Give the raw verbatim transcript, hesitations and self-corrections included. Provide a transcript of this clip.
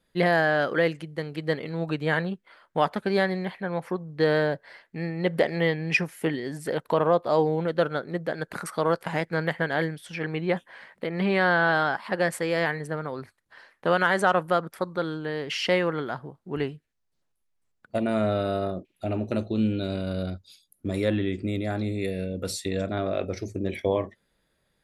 لها قليل جدا جدا ان وجد يعني. واعتقد يعني ان احنا المفروض آه، نبدا ن- نشوف ال- إز- القرارات، او نقدر ن- نبدا نتخذ قرارات في حياتنا ان احنا نقلل من السوشيال ميديا، لان هي حاجه سيئه يعني زي ما انا قلت. طب انا عايز اعرف بقى، بتفضل الشاي ولا القهوه وليه؟ انا انا ممكن اكون آه، ميال للاثنين يعني، آه، بس انا بشوف ان الحوار